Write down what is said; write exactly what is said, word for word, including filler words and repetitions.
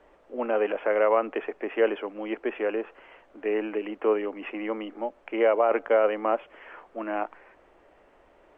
una de las agravantes especiales o muy especiales del delito de homicidio mismo, que abarca además una